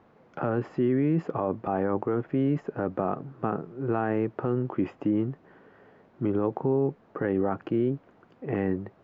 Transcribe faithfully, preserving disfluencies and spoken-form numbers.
A series of biographies about Mak Lai Peng Christine, Milenko Prvacki, and